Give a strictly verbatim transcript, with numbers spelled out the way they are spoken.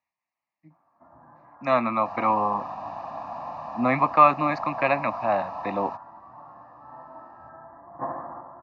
No, no, no, pero no invocabas nubes con cara enojada, te lo